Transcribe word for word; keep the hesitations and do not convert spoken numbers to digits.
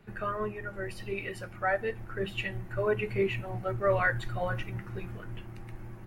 McConnell University is a private, Christian, co-educational liberal arts college in Cleveland.